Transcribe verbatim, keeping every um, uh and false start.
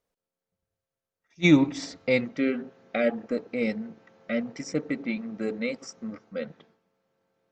Flutes entered at the end, anticipating the next movement.